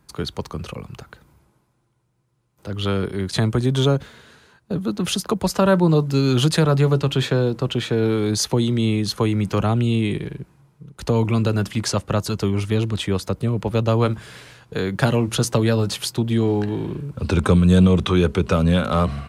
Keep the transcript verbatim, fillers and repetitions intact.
Wszystko jest pod kontrolą, tak. Także chciałem powiedzieć, że to wszystko po staremu. No, życie radiowe toczy się, toczy się swoimi, swoimi torami. Kto ogląda Netflixa w pracy, to już wiesz, bo ci ostatnio opowiadałem. Karol przestał jadać w studiu. Tylko mnie nurtuje pytanie, a